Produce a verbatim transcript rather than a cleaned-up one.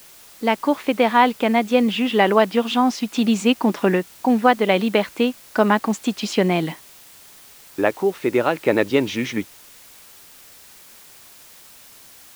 La Cour fédérale canadienne juge la loi d'urgence utilisée contre le « convoi de la liberté » comme inconstitutionnelle. La Cour fédérale canadienne juge l'utilisation